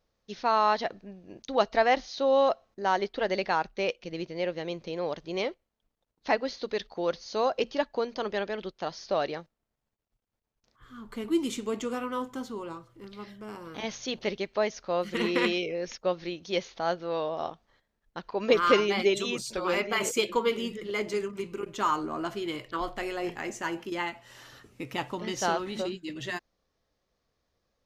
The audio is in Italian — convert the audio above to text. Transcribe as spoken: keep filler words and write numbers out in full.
ti fa, cioè, mh, tu attraverso la lettura delle carte, che devi tenere ovviamente in ordine, fai questo percorso e ti raccontano piano piano tutta la storia. Ah, ok, quindi ci puoi giocare una volta sola. E vabbè. Eh sì, perché poi scopri, scopri chi è stato a commettere Ah, il beh, delitto, giusto. E beh, così. sì, è come Sì, di sì. leggere un libro giallo. Alla fine, una volta che l'hai- hai- sai chi è che che ha commesso Esatto. l'omicidio, cioè